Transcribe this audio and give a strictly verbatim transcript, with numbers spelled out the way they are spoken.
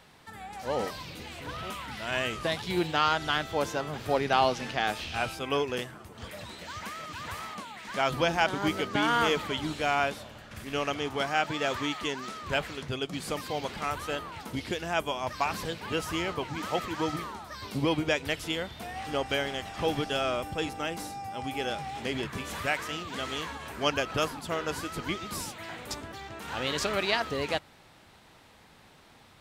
Oh. Nice. Thank you, nine nine four seven, for forty dollars in cash. Absolutely. Guys, we're happy we could be here for you guys. You know what I mean? We're happy that we can definitely deliver you some form of content. We couldn't have a, a box hit this year, but we hopefully we'll be, we will be back next year. You know, bearing that COVID uh, plays nice, and we get a maybe a decent vaccine. You know what I mean? One that doesn't turn us into mutants. I mean, it's already out there. They got